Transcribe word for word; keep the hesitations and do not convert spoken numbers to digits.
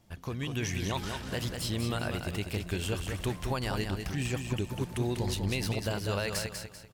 La commune de Juillan, la victime avait été quelques heures plus tôt poignardée de plusieurs coups de couteau dans une maison d'Azerex.